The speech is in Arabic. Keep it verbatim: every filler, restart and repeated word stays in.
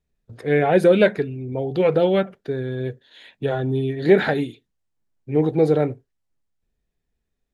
آه، عايز اقول لك الموضوع دوت آه، يعني غير حقيقي من وجهة نظر انا.